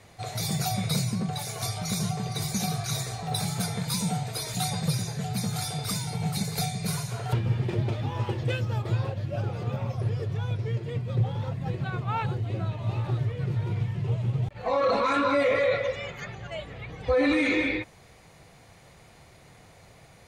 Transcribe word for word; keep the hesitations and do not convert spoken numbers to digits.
पहली